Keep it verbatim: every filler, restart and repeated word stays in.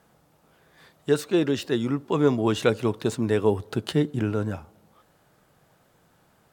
예수께서 이르시되 율법에 무엇이라 기록되었으면 내가 어떻게 읽느냐.